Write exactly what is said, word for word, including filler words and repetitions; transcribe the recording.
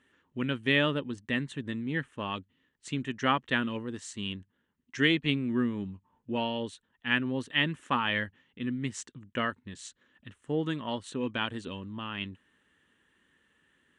when a veil that was denser than mere fog seemed to drop down over the scene, draping room, walls, animals, and fire in a mist of darkness, and folding also about his own mind.